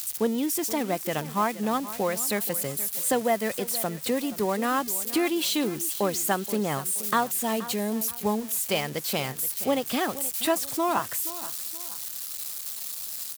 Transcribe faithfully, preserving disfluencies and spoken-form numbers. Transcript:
when used is directed on hard, non-porous surfaces. So whether it's from dirty doorknobs, dirty shoes, or something else, outside germs won't stand a chance. When it counts, trust Clorox.